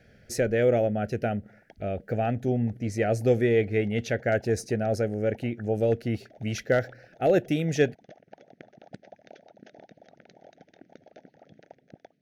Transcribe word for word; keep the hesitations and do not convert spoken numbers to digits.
päťdesiat eur, ale máte tam kvantum tých zjazdoviek, hej, nečakáte, ste naozaj vo, veľký, vo veľkých výškach, ale tým, že